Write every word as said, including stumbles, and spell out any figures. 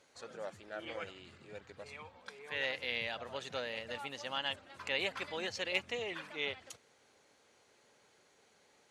Nosotros afinarnos y, y ver qué pasa. Fede, eh, a propósito de, del fin de semana, ¿creías que podía ser este el, eh,